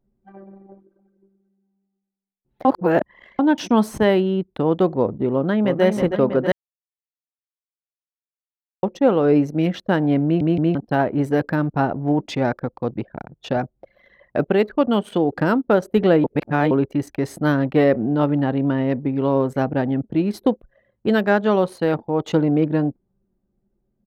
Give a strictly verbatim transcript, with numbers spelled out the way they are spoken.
Tako je. Konačno se i to dogodilo. Naime, desetog počelo je izmještanje migranata iz kampa Vučjak kod Bihaća. Prethodno su u kamp stigle i policijske snage, novinarima je bilo zabranjen pristup i nagađalo se hoće li migranti